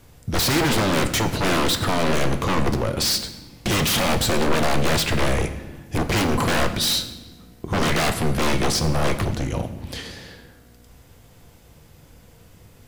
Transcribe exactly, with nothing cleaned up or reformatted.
The Cedars only have two plows currently on the COVID list. Gage Shops only went on yesterday, and Pete and Krebs, who they got from Vegas, and the Michael deal.